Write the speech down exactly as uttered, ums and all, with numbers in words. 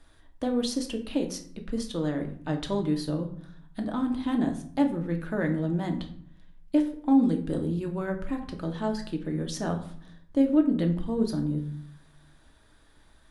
There were Sister Kate's epistolary "I told you so," and Aunt Hannah's ever-recurring lament. If only, Billy, you were a practical housekeeper yourself, they wouldn't impose on you.